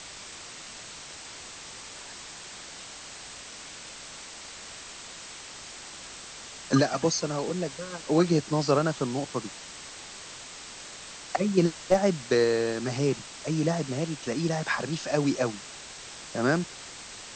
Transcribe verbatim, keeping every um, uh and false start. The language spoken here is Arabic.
لا بص، انا هقول لك بقى وجهة نظر انا في النقطة دي. اي لاعب آه، مهاري، اي لاعب مهاري تلاقيه لاعب حريف قوي قوي، تمام.